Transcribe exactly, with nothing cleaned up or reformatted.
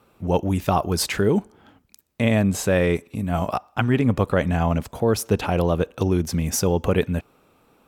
what we thought was true and say, you know, I'm reading a book right now, and of course the title of it eludes me, so we'll put it in the